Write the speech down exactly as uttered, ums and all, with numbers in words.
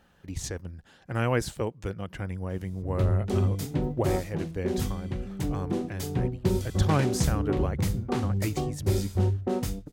eighty-seven, and I always felt that Not Training Waving were uh, way ahead of their time, um, and maybe at times sounded like eighties music.